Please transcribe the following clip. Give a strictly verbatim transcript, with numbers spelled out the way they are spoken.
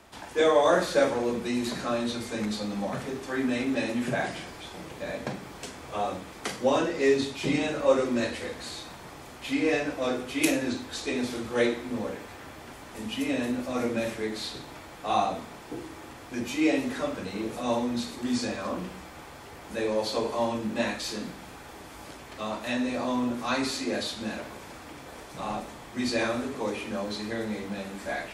There are several of these kinds of things on the market, three main manufacturers. Okay? Um, one is G N Autometrics. G N, G N is, stands for Great Nordic. And G N Autometrics, um, the G N company owns Resound. They also own Maxon. Uh, and they own I C S Medical. Uh, Resound, of course, you know, is a hearing aid manufacturer.